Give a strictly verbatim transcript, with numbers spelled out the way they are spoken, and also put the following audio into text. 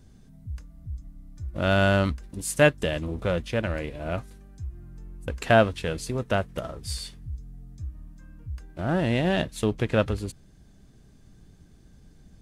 Um, instead then, we'll go generator. The curvature, see what that does. Oh yeah, so we'll pick it up as a